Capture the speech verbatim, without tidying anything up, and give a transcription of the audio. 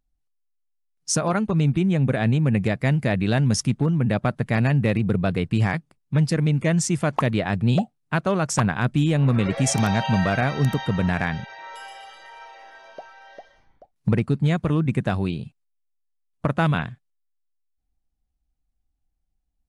Seorang pemimpin yang berani menegakkan keadilan meskipun mendapat tekanan dari berbagai pihak, mencerminkan sifat Kadya Agni, atau laksana api yang memiliki semangat membara untuk kebenaran. Berikutnya perlu diketahui. Pertama,